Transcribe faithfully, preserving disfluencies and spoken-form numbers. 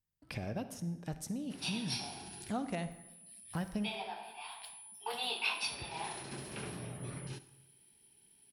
Okay, that's that's neat. Yeah. Okay. I think.